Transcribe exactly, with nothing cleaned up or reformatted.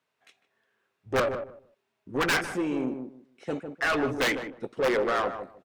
But we're not seeing him elevate the play around him.